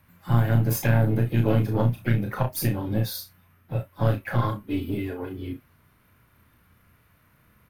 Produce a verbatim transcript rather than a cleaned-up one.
I understand that you're going to want to bring the cops in on this, but I can't be here when you...